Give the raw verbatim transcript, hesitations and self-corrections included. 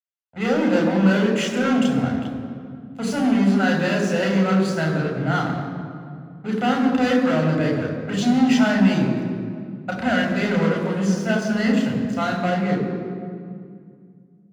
The O-level mode extreme tonight. For some reason I dare say you understand better now. We found the paper on the baker, written in Chinese, apparently in order for his assassination, signed by you.